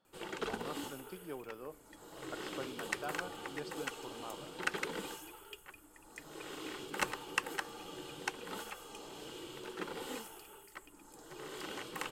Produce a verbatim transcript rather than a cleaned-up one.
El nostre antic llaurador experimentava i es transformava.